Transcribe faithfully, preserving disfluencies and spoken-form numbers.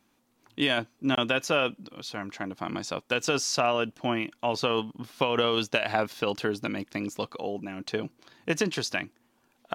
Yeah, no, that's a, sorry, I'm trying to find myself. That's a solid point. Also, photos that have filters that make things look old now, too. It's interesting.